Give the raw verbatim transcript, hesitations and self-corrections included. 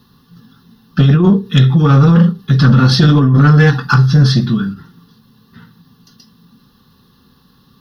Peru, Ekuador eta Brasilgo lurraldeak hartzen zituen.